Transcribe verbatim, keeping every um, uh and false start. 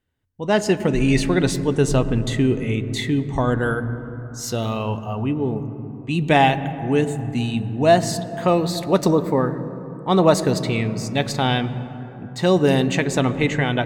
Well, that's it for the East. We're going to split this up into a two-parter. So uh, we will be back with the West Coast, what to look for on the West Coast teams next time. Until then, check us out on patreon dot com.